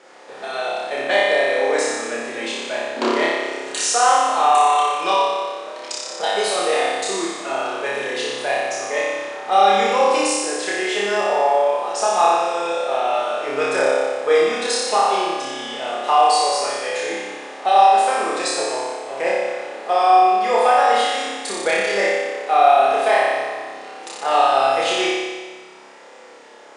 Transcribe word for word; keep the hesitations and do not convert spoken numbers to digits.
uh, at the back there, they always have a ventilation fan. Okay, some are not like this one. They have two uh, ventilation fans. Okay, uh, you notice the traditional or some other uh, inverter, when you just plug in the uh, power source like battery, uh, the fan will just turn on. Okay, um, you will find out actually to ventilate uh, the fan. Uh, actually